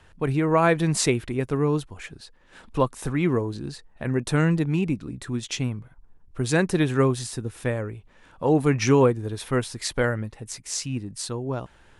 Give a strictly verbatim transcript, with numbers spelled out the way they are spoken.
but he arrived in safety at the rose bushes, plucked three roses, and returned immediately to his chamber, presented his roses to the fairy, overjoyed that his first experiment had succeeded so well.